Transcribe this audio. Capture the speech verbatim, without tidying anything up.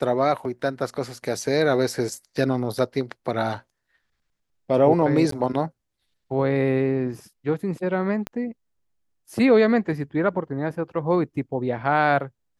trabajo y tantas cosas que hacer, a veces ya no nos da tiempo para, para uno Pues, mismo, ¿no? pues yo sinceramente, sí, obviamente, si tuviera la oportunidad de hacer otro hobby, tipo viajar,